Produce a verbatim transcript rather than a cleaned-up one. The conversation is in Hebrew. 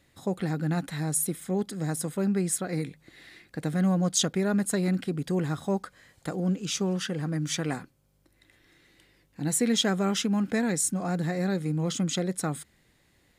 חוק להגנת הספרות והסופרים בישראל. כתבנו עמוץ שפירא מציין כי ביטול החוק טעון אישור של הממשלה. הנשיא לשעבר שמעון פרס נועד הערב עם ראש ממשלת צרפת